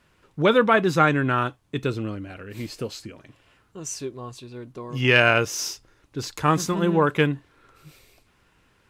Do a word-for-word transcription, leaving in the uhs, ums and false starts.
Whether by design or not, it doesn't really matter. He's still stealing. Those suit monsters are adorable. Yes. Just constantly working.